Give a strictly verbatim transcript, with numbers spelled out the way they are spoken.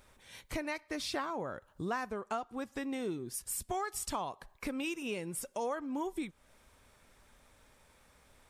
Connect the Shower, lather up with the news, sports talk, comedians, or movie